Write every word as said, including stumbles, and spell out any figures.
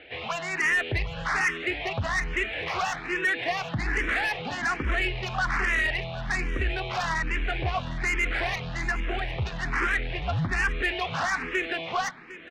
When it happens, factions take action, crafting their captains and captain. I'm blazing my status, facing the madness. I'm out, staying traction, avoid the distractions. I'm snapping, no captions, attractions.